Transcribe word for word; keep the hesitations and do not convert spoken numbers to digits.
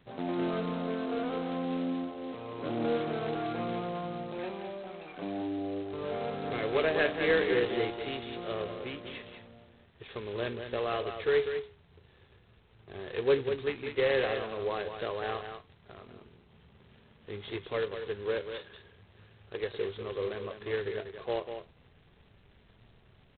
What I have here is a piece of beech. It's from a limb that fell out of the tree. Uh, it wasn't completely dead. I don't know why it fell out. Um, you can see part of it's been ripped. I guess there was another limb up here that got caught.